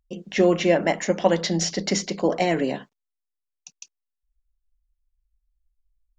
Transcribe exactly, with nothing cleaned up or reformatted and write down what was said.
Georgia Metropolitan Statistical Area.